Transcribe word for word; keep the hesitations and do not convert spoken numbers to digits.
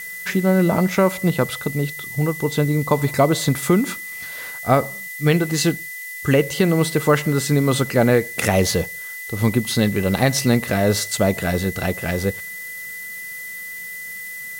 verschiedene Landschaften. Ich habe es gerade nicht hundertprozentig im Kopf. Ich glaube, es sind fünf. Äh, wenn du diese Plättchen, du musst dir vorstellen, das sind immer so kleine Kreise. Davon gibt es entweder einen einzelnen Kreis, zwei Kreise, drei Kreise.